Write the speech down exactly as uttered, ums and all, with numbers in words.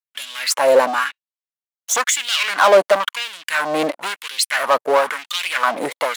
uudenlaista elämää. Syksyllä olen aloittanut koulunkäynnin Viipurista evakuoidun Karjalan yhteisön